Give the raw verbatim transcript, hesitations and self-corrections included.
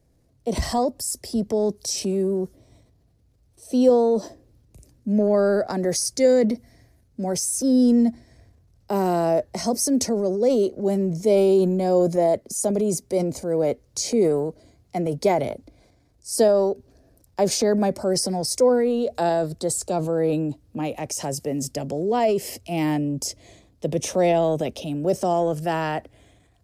it helps people to feel more understood, more seen, uh, helps them to relate when they know that somebody's been through it too and they get it. So I've shared my personal story of discovering my ex-husband's double life and the betrayal that came with all of that.